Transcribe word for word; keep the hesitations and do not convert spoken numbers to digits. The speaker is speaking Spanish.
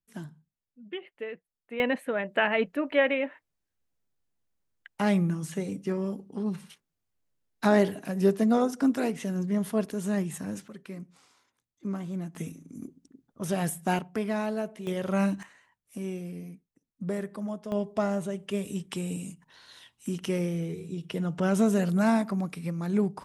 Ah, ¿Viste? Tiene su ventaja. ¿Y tú qué harías? Ay, no sé, yo, uf. A ver, yo tengo dos contradicciones bien fuertes ahí, ¿sabes? Porque imagínate, o sea, estar pegada a la tierra, eh, ver cómo todo pasa y que, y que, y que, y que no puedas hacer nada, como que qué maluco.